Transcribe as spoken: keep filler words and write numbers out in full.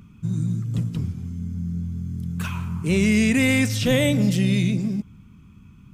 It is changing.